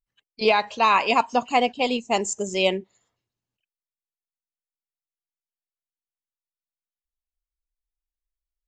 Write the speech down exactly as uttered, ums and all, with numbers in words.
Ja, klar. Ihr habt noch keine Kelly-Fans gesehen.